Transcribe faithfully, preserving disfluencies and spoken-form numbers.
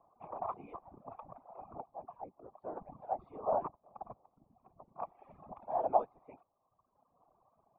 hyperthermic. I feel like I don't know what to think.